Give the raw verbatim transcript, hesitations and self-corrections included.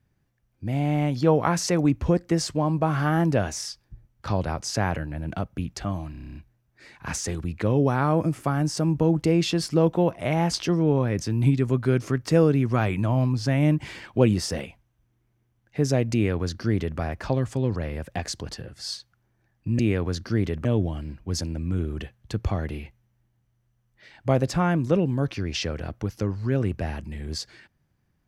"Man, yo, I say we put this one behind us," called out Saturn in an upbeat tone. "I say we go out and find some bodacious local asteroids in need of a good fertility rite, know what I'm saying? What do you say?" His idea was greeted by a colorful array of expletives. Idea was greeted. No one was in the mood to party. By the time little Mercury showed up with the really bad news,